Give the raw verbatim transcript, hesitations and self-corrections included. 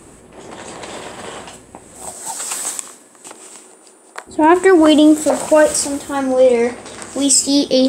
So after waiting for quite some time later, we see a